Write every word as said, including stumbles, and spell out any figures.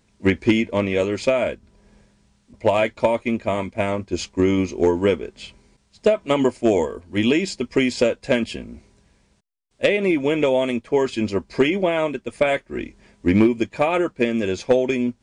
Repeat on the other side. Apply caulking compound to screws or rivets. Step number four, release the preset tension. A and E window awning torsions are pre-wound at the factory. Remove the cotter pin that is holding